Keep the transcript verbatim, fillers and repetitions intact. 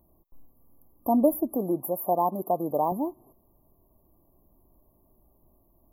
També s'utilitza ceràmica vidrada